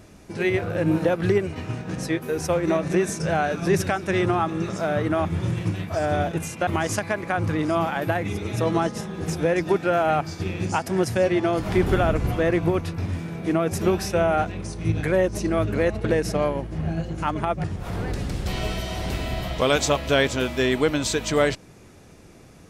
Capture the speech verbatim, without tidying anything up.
In Dublin, so you know this uh, this country, you know, I'm uh, you know uh, it's my second country. You know, I like it so much. It's very good uh, atmosphere. You know, people are very good. You know, it looks uh, great. You know, great place. So I'm happy. Well, let's update the women's situation.